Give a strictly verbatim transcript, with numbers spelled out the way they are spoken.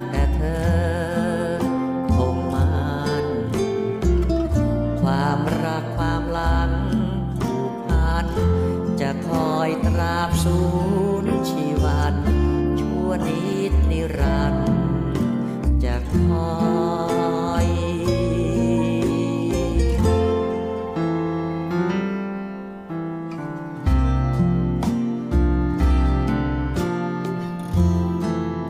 แต่เธอคงมันความรักความหลังผูกพันจะคอยตราบสูญชีวันชั่วนิดนิรันดร์จะคอย